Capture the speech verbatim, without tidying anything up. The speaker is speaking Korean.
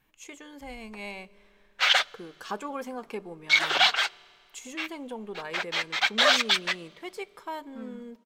취준생의 그 가족을 생각해 보면 취준생 정도 나이 되면 부모님이 퇴직한 음.